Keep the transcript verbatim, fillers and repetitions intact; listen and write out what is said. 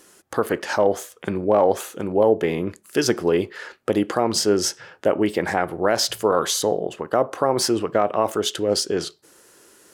perfect health and wealth and well-being physically, but he promises that we can have rest for our souls. What God promises, what God offers to us is